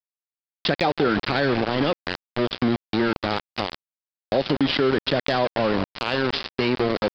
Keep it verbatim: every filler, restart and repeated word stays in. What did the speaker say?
Check out their entire lineup at full smooth gear dot com. Also be sure to check out our entire stable of